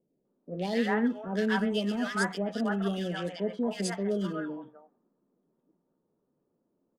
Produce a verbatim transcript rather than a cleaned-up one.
El El álbum álbum ha ha vendido vendido más de más de cuatro cuatro millones de millones de copias en copias todo en el todo el mundo. mundo.